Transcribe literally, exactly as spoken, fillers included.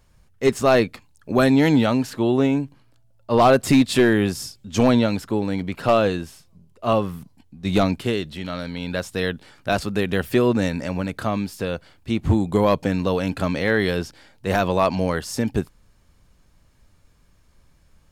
it's like when you're in Young Schooling, a lot of teachers join Young Schooling because of the young kids, you know what I mean? That's their that's what they're they're filled in. And when it comes to people who grow up in low income areas, they have a lot more sympathy